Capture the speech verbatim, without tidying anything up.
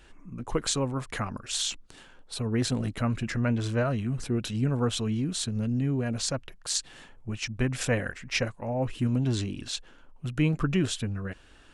the quicksilver of commerce, so recently come to tremendous value through its universal use in the new antiseptics, which bid fair to check all human disease, was being produced in Nareda.